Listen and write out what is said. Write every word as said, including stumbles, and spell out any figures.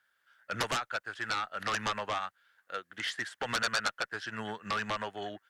nová Kateřina Neumannová. Když si vzpomeneme na Kateřinu Neumannovou,